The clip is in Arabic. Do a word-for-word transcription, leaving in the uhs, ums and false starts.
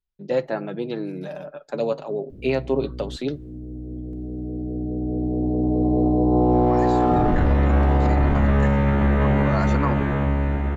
الداتا ما بين ال- كدوت او ايه هي طرق التوصيل. معلش، نرجع للتوصيل مرة تاني. هو عشان هو